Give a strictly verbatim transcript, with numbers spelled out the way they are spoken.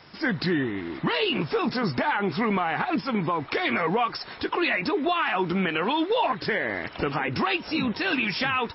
Rain filters down through my handsome volcano rocks to create a wild mineral water that hydrates you till you shout,